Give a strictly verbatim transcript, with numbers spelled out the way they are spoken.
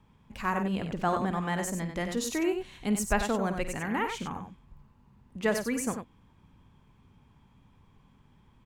Academy of Developmental Medicine and Dentistry, and Special Olympics International. Just recently,